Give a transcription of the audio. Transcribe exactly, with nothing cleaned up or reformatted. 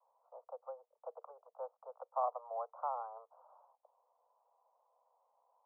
typically, typically to just give the problem more time.